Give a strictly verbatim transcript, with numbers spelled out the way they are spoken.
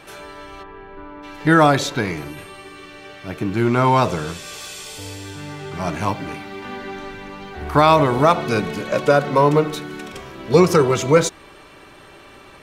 Here I stand. I can do no other. God help me. The crowd erupted at that moment. Luther was whistling.